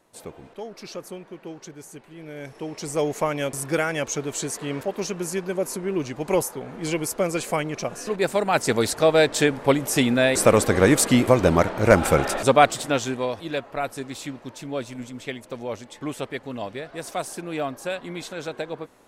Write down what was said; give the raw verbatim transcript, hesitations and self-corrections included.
To uczy szacunku, to uczy dyscypliny, to uczy zaufania, zgrania przede wszystkim, po to, żeby zjednywać sobie ludzi, po prostu, i żeby spędzać fajnie czas. Lubię formacje wojskowe czy policyjne. Starosta Grajewski Waldemar Remfeld. Zobaczyć na żywo, ile pracy, wysiłku ci młodzi ludzie musieli w to włożyć, plus opiekunowie, jest fascynujące i myślę, że tego